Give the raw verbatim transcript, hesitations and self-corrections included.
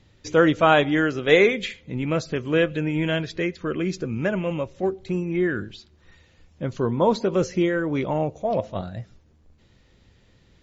thirty-five years of age, and you must have lived in the United States for at least a minimum of fourteen years. And for most of us here, we all qualify.